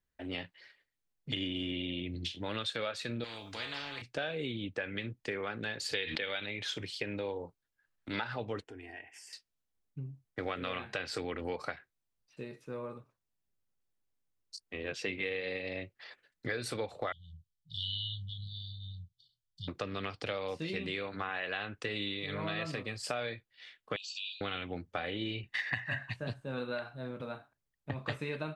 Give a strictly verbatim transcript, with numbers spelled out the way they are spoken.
Y bueno, se va haciendo buena amistad y también te van a, se te van a ir surgiendo más oportunidades Mm. que cuando uno está Ya, en su burbuja. sí, estoy de acuerdo. Eh, así que eso pues Juan, contando nuestros Sí, objetivos más adelante y ahí en vamos una de esas, quién hablando. sabe, coincidimos en algún país. Es verdad, es verdad. Hemos conseguido